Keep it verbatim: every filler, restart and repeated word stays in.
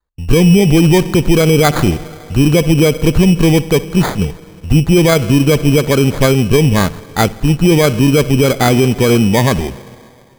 ব্রহ্ম বৈবর্ত পুরাণে রাখে দুর্গাপূজার প্রথম প্রবর্তক কৃষ্ণ, দ্বিতীয়বার দুর্গাপূজা করেন স্বয়ং ব্রহ্মা আর তৃতীয়বার দুর্গাপূজার আয়োজন করেন মহাদেব।